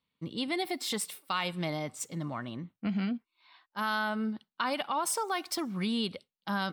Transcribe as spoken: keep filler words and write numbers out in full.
even if it's just five minutes in the morning. Mm-hmm. Um, I'd also like to read uh,